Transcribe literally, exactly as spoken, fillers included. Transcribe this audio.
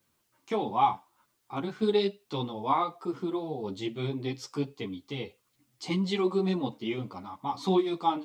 今日はアルフレッドのワークフローを自分で作ってみて、チェンジログメモっていうんかな、まあそういう感じ